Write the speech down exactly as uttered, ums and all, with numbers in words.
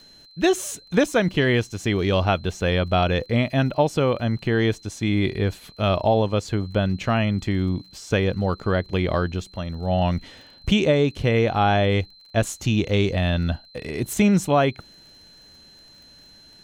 This, this I'm curious to see what you'll have to say about it. And, and also, I'm curious to see if uh, all of us who've been trying to say it more correctly are just plain wrong. P A K I S T A N. It seems like